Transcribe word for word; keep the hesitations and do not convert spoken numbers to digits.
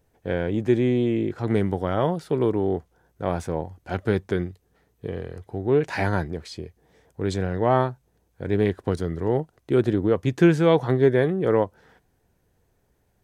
예, 이들이 각 멤버가 솔로로 나와서 발표했던 예, 곡을 다양한 역시 오리지널과 리메이크 버전으로 띄워드리고요. 비틀스와 관계된 여러